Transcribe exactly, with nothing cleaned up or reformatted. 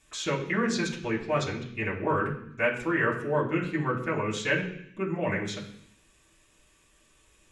So irresistibly pleasant, in a word, that three or four good-humoured fellows said, "Good morning, sir."